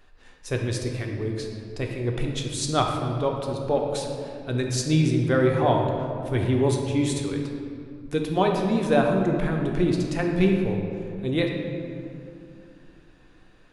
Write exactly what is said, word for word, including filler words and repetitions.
said Mister Kenwigs, taking a pinch of snuff from the doctor's box, and then sneezing very hard, for he wasn't used to it, that might leave their hundred pound apiece to ten people, and yet